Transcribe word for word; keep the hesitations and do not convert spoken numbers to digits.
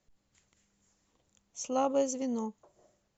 слабое звено